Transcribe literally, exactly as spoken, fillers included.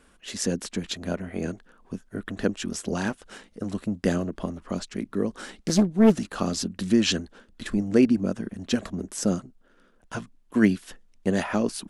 she said, stretching out her hand with her contemptuous laugh and looking down upon the prostrate girl, is a worthy cause of division between lady mother and gentleman's son, of grief in a house